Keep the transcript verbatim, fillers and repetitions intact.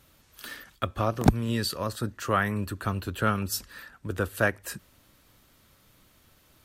A part of me is also trying to come to terms with the fact